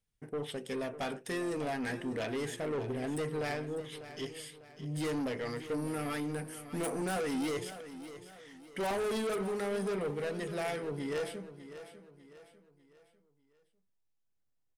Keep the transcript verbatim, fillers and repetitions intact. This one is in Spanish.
cosa que la parte de la naturaleza, los grandes lagos, es bien bacano, son una vaina, una, una belleza. ¿Tú has oído alguna vez de los grandes lagos y eso?